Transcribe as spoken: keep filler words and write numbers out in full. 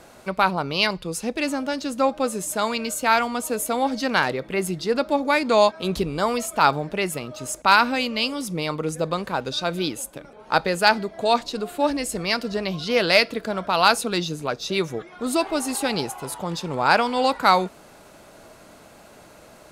No parlamento, os representantes da oposição iniciaram uma sessão ordinária presidida por Guaidó, em que não estavam presentes Parra e nem os membros da bancada chavista. Apesar do corte do fornecimento de energia elétrica no Palácio Legislativo, os oposicionistas continuaram no local